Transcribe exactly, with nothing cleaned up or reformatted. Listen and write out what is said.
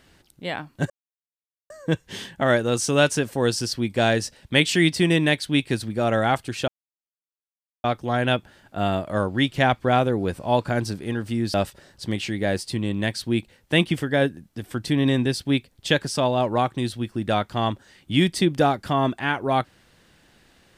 Yeah. All right, so that's it for us this week, guys. Make sure you tune in next week because we got our Aftershock lineup, uh, or a recap rather, with all kinds of interviews stuff. So make sure you guys tune in next week. Thank you for guys for tuning in this week. Check us all out, rock news weekly dot com, youtube dot com at rock